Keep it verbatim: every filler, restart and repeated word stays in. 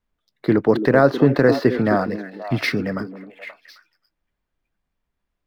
Che lo porterà al suo interesse finale, il cinema.